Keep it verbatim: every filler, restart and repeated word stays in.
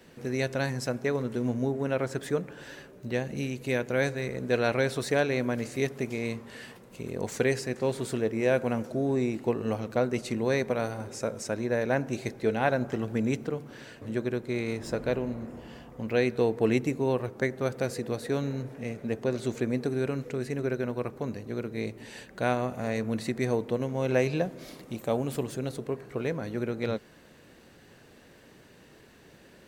Este día atrás en Santiago, donde tuvimos muy buena recepción, ya, y que a través de, de las redes sociales manifieste que, que ofrece toda su solidaridad con Ancud y con los alcaldes de Chiloé para sa- salir adelante y gestionar ante los ministros. Yo creo que sacar un, un rédito político respecto a esta situación eh, después del sufrimiento que tuvieron nuestros vecinos, creo que no corresponde. Yo creo que cada eh, municipio es autónomo en la isla y cada uno soluciona sus propios problemas. Yo creo que la